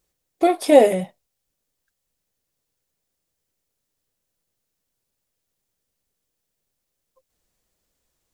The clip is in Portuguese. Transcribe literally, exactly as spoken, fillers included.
Por quê?